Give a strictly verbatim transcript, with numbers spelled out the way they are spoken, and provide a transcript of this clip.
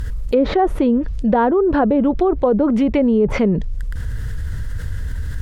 এশা সিং দারুণভাবে রূপোর পদক জিতে নিয়েছেন।